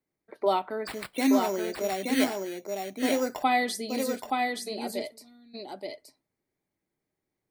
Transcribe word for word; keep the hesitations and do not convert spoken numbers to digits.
blockers is generally a good idea. Generally a good idea. But it requires the user requires the user to learn a bit.